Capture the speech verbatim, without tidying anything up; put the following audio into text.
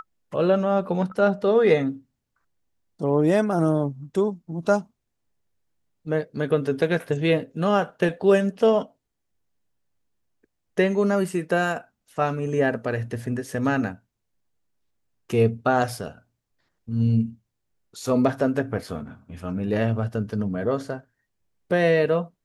Hola Noah, ¿cómo estás? ¿Todo bien? Todo bien, mano. ¿Tú? ¿Cómo estás? Me, me contenta que estés bien. Noah, te cuento, tengo una visita familiar para este fin de semana. ¿Qué pasa? Mm, Son bastantes personas, mi familia es bastante numerosa, pero